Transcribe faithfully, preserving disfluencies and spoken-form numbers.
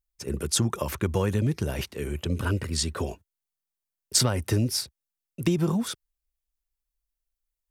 in Bezug auf Gebäude mit leicht erhöhtem Brandrisiko. Zweitens, die Berufs-